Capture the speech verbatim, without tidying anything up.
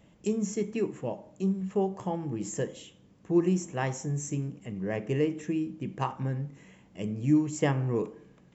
Institute for Infocomm Research, Police Licensing and Regulatory Department and Yew Siang Road